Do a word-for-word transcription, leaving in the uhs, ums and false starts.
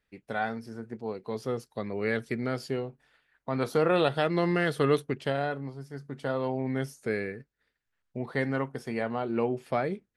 y trance, ese tipo de cosas cuando voy al gimnasio. Cuando estoy relajándome, suelo escuchar, no sé si he escuchado un este, un género que se llama lo-fi.